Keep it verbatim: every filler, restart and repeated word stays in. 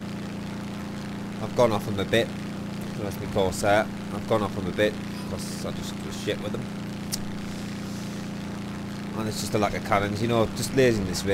I've gone off them a bit. That's my Corsair. I've gone off them a bit because I just do shit with them. And it's just a lack of cannons, you know, just laziness.